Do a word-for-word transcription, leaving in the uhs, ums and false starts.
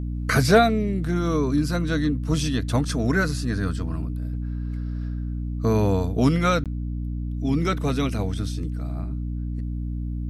가장 그 인상적인 보시기에 정치 오래 하셨으니까 여쭤보는 건데, 어, 온갖, 온갖 과정을 다 오셨으니까